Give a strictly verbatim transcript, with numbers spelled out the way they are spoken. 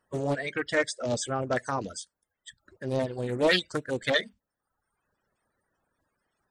one anchor text uh, surrounded by commas. And then when you're ready, click OK.